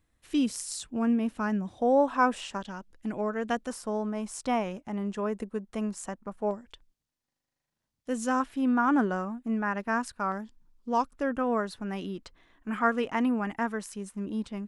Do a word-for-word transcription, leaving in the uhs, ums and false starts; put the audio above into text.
Feasts one may find the whole house shut up, in order that the soul may stay and enjoy the good things set before it. The Zafi Manalo in Madagascar lock their doors when they eat, and hardly anyone ever sees them eating.